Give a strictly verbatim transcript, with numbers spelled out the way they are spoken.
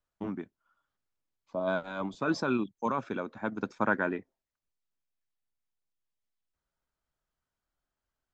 كولومبيا. فمسلسل خرافي لو تحب تتفرج عليه.